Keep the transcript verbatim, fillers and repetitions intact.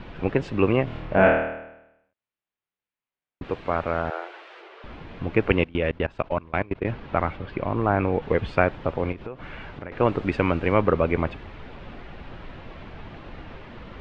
Mungkin sebelumnya uh, untuk para mungkin penyedia jasa online gitu ya, transaksi online, website ataupun itu, mereka untuk bisa menerima berbagai macam